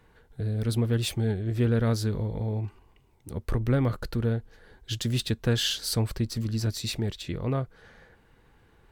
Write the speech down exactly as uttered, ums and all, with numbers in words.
Rozmawialiśmy wiele razy o, o, o problemach, które rzeczywiście też są w tej cywilizacji śmierci. Ona